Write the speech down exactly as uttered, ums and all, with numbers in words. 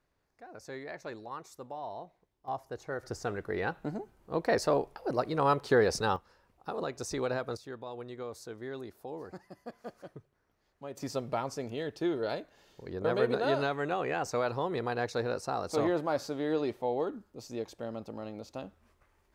Got it. So you actually launched the ball off the turf to some degree, yeah? Mm-hmm. Okay, so I would like, you know, I'm curious now. I would like to see what happens to your ball when you go severely forward. Might see some bouncing here too, right? Well, you never, know, you never know, yeah. So at home, you might actually hit it solid. So, so here's my severely forward. This is the experiment I'm running this time.